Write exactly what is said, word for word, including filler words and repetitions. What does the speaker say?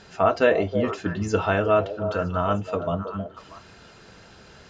Vater erhielt für diese Heirat unter nahen Verwandten